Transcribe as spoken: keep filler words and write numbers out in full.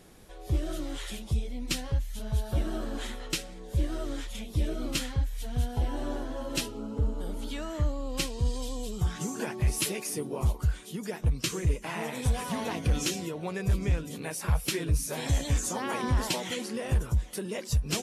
You can't get enough of you. You can't get enough of you. You got that sexy walk. You got them pretty eyes. You like a Leo, one in a million. That's how I feel inside. So I'm writing you this four-page letter to let you know.